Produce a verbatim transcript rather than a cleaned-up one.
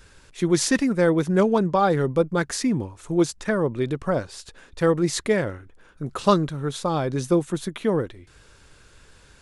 She was sitting there with no one by her but Maximov, who was terribly depressed, terribly scared, and clung to her side as though for security.